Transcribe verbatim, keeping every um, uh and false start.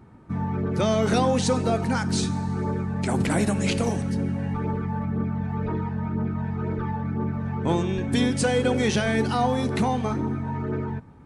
Der Rausch und der Knacks. Glaub Kleidung nicht tot. Und Bildzeitung ist halt auch gekommen.